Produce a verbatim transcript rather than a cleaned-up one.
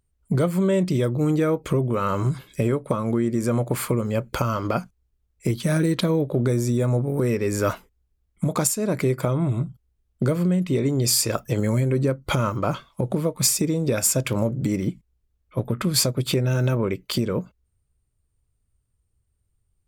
Gavumenti yagunjawo pulogulaamu ey'okwanguyiriza mu kufulumya ppamba ekyaleetawo okugaziya mu buweereza. Mu kaseera ke kamu, gavumenti yalinnyisa emiwendo gya ppamba okuva ku siringi asatu mu bbiri okutuusa ku kinaana buli kiro